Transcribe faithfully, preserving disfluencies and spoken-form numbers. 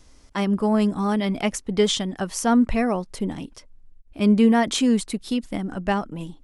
I am going on an expedition of some peril tonight, and do not choose to keep them about me.